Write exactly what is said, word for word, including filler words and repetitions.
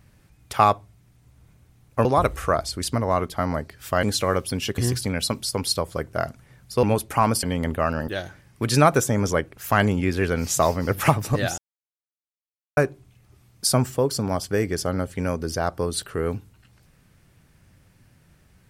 top or a lot of press. We spent a lot of time like finding startups in Chica mm-hmm. sixteen or some some stuff like that. So the most promising and garnering, yeah. which is not the same as like finding users and solving their problems. Yeah. But some folks in Las Vegas, I don't know if you know the Zappos crew.